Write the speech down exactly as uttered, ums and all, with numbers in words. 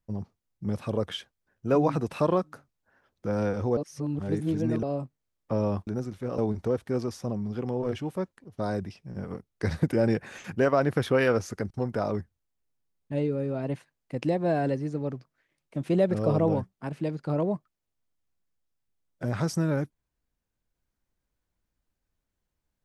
تمام. ما يتحركش. لو مم. واحد اتحرك ده هو لسه اصلا المفروض هيفرزني نزل، له. اه. اه، اللي نازل فيها او انت واقف كده زي الصنم من غير ما هو يشوفك، فعادي. كانت يعني لعبة عنيفة شوية بس كانت ممتعة قوي. ايوه ايوه عارفها، كانت لعبه لذيذه برضو. كان في لعبه اه كهربا، والله. عارف لعبه كهربا؟ انا حاسس ان انا